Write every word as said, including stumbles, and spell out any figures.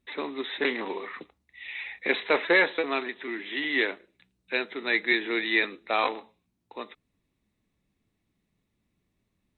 do Senhor. Esta festa na liturgia, tanto na Igreja Oriental quanto